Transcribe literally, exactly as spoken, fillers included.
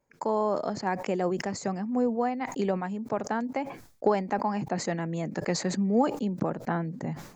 co- o sea, que la ubicación es muy buena y lo más importante, cuenta con estacionamiento, que eso es muy importante.